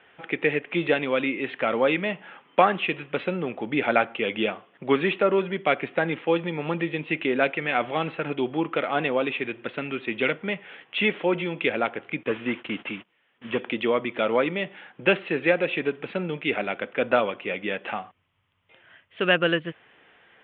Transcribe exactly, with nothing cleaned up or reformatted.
के तहत की जाने वाली इस कार्रवाई में पांच शिदत पसंदों को भी हलाक किया गया। गुज़िश्ता रोज भी पाकिस्तानी फौज ने मोहम्मद एजेंसी के इलाके में अफगान सरहद अबूर कर आने वाले शिदत पसंदों से झड़प में छह फौजियों की हलाकत की तस्दीक की थी, जबकि जवाबी कार्रवाई में दस से ज्यादा शिदत पसंदों की हलाकत का दावा किया गया था।